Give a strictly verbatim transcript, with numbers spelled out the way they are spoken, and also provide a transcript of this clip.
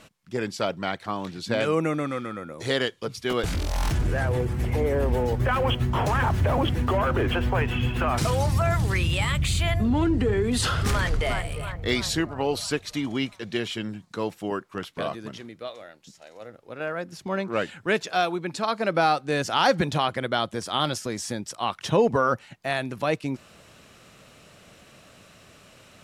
get inside Matt Collins' head. No, no, no, no, no, no, no. Hit it. Let's do it. That was terrible. That was crap. That was garbage. This place sucks. Overreaction Mondays. Monday. A Super Bowl sixty-week edition. Go for it, Chris Brockman. Gotta do the Jimmy Butler. I'm just like, what did, what did I write this morning? Right. Rich, uh, we've been talking about this. I've been talking about this, honestly, since October, and the Vikings